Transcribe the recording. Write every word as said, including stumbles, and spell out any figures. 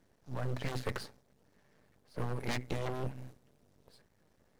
one thirty-six. So eighteen